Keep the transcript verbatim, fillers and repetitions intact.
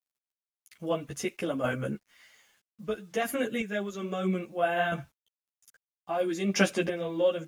one particular moment, but definitely there was a moment where I was interested in a lot of